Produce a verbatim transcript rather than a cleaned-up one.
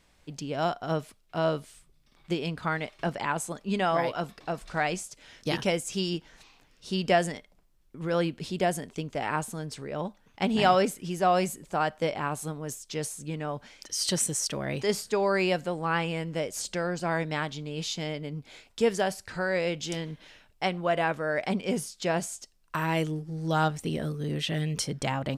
idea of of the incarnate of Aslan, you know, right. of of Christ, yeah. because he he doesn't really he doesn't think that Aslan's real. And he right. always, he's always thought that Aslan was just, you know, it's just a story, the story of the lion that stirs our imagination and gives us courage and, and whatever. And is just, I love the allusion to doubting